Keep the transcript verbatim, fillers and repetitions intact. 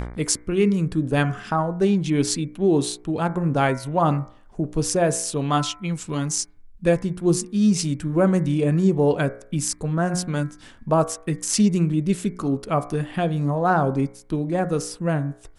explaining to them how dangerous it was to aggrandize one who possessed so much influence, that it was easy to remedy an evil at his commencement, but exceedingly difficult after having allowed it to gather strength.